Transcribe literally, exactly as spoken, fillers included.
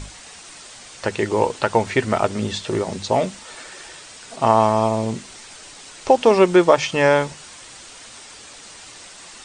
takiego, taką firmę administrującą, a po to, żeby właśnie